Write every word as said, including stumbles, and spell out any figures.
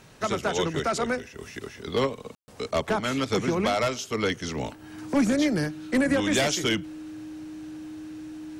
Κάμε φτάσαμε όπου φτάσαμε. Όχι, όχι, όχι. Εδώ από μένα θα βρει μπαράζ στο λαϊκισμό. Όχι, δεν είναι. Είναι διαπίστωση.